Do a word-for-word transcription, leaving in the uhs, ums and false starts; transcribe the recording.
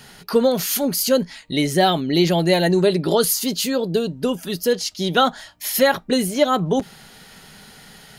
Comment fonctionnent les armes légendaires, la nouvelle grosse feature de Dofus Touch qui va faire plaisir à beaucoup.